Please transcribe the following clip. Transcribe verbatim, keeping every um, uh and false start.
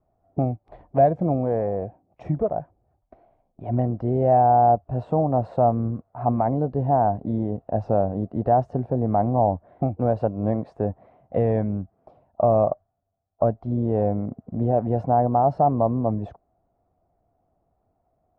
Mm. Hvad er det for nogle øh, typer, der er? Jamen, det er personer, som har manglet det her i, altså, i, i deres tilfælde i mange år. Mm. Nu er jeg så den yngste. Øhm, og og de, øhm, vi, har, vi har snakket meget sammen om, om vi skulle